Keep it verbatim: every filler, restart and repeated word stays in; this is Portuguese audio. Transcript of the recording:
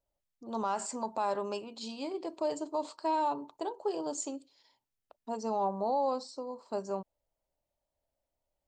No máximo para o meio-dia e depois eu vou ficar tranquila, assim. Fazer um almoço, fazer um